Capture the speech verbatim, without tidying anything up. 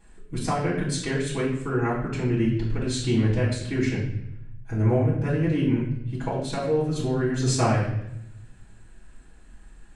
Usanga could scarce wait for an opportunity to put his scheme into execution, and the moment that he had eaten, he called several of his warriors aside.